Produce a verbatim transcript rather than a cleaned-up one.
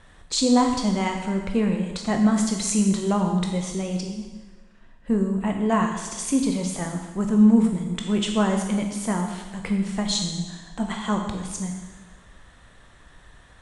She left her there for a period that must have seemed long to this lady, who at last seated herself with a movement which was in itself a confession of helplessness.